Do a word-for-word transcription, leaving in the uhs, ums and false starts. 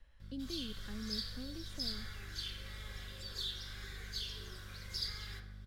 Indeed, I may humbly say,